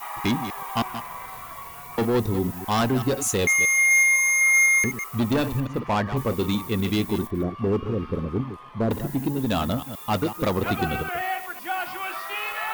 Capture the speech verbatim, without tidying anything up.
അവബോധവും ആരോഗ്യ സേവന വിദ്യാഭ്യാസ പാഠ്യപദ്ധതി എന്നിവയെക്കുറിച്ചുള്ള ബോധവൽക്കരണവും വർദ്ധിപ്പിക്കുന്നതിനാണ് അത് പ്രവർത്തിക്കുന്നത്.